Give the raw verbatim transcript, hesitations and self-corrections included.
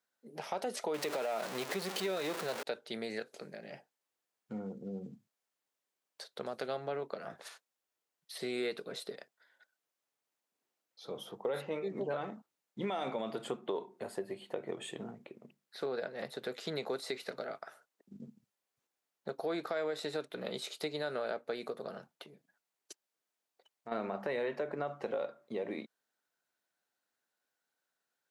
二十歳超えてから肉付きは良くなったってイメージだったんだよね。うんうん。ちょっとまた頑張ろうかな。水泳とかして。そう、そこら辺じゃない？今なんかまたちょっと痩せてきたかもしれないけど。そうだよね。ちょっと筋肉落ちてきたから。うん、こういう会話してちょっとね、意識的なのはやっぱいいことかなっていう。まあ、またやりたくなったらやる。